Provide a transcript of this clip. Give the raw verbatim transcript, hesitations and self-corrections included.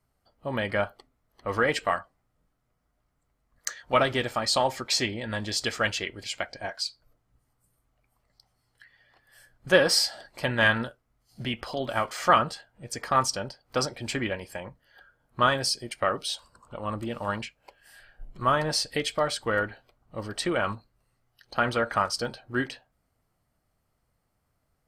omega over h bar. What I get if I solve for c and then just differentiate with respect to x. This can then be pulled out front. It's a constant, doesn't contribute anything. Minus h bar, oops, don't want to be in orange, minus h bar squared over two m times our constant, root